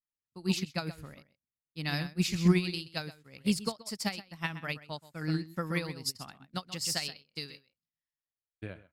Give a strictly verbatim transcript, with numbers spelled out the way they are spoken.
but we should go for it. You know, we should really go for it. He's got to take the handbrake off for for real this time, not just say it, do it. Yeah.